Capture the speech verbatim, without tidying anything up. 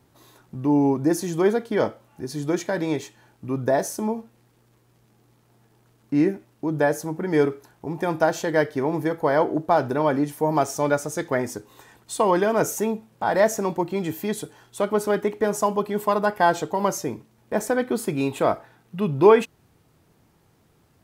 do, desses dois aqui, ó, desses dois carinhas, do décimo e o décimo primeiro. Vamos tentar chegar aqui, vamos ver qual é o padrão ali de formação dessa sequência. Só olhando assim, parece um pouquinho difícil, só que você vai ter que pensar um pouquinho fora da caixa. Como assim? Percebe aqui o seguinte, ó, do dois